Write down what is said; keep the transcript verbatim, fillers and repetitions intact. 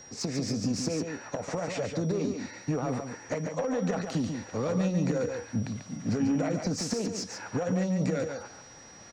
C C C T of Russia today. You have an oligarchy running uh, the United States, running uh,